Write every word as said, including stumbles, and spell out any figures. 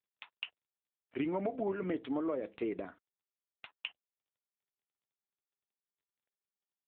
Ring'o mobul mit moloyo ateda.